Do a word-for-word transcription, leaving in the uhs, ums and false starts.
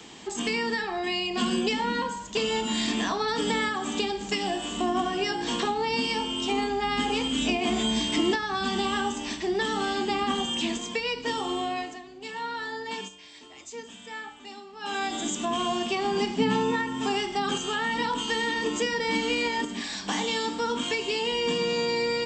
Feel the rain on your skin. No one else can feel it for you. Only you can let it in. And no one else, and no one else can speak the words on your lips. Let yourself in words unspoken. Live your life with arms wide open to the years when you both begin.